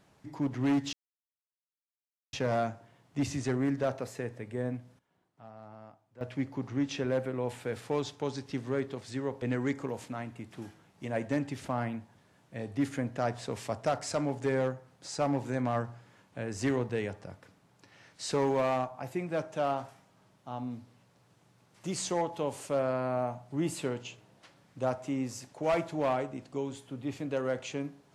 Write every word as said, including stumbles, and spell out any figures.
could reach, uh, this is a real data set again, uh, that we could reach a level of a false positive rate of zero and a recall of ninety-two in identifying uh, different types of attacks. Some of, their, some of them are uh, zero-day attack. So uh, I think that uh, um, this sort of uh, research that is quite wide, it goes to different directions,